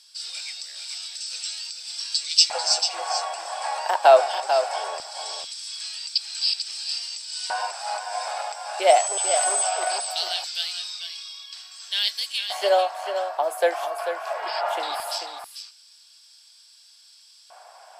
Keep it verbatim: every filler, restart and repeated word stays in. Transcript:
Uh-oh, uh-oh. Yeah, yeah. Sit on, sit on. I'll search, I'll search.